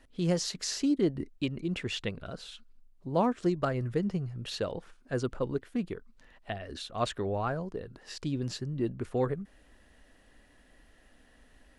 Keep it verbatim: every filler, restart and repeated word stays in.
He has succeeded in interesting us largely by inventing himself as a public figure, as Oscar Wilde and Stevenson did before him.